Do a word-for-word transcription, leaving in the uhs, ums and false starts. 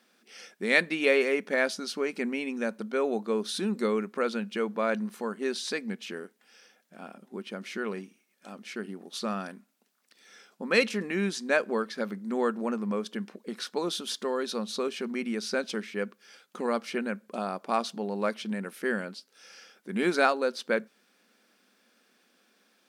The N D A A passed this week, and meaning that the bill will go soon go to President Joe Biden for his signature, uh, which I'm surely I'm sure he will sign. Well, major news networks have ignored one of the most imp- explosive stories on social media censorship, corruption, and uh, possible election interference. The news outlet spent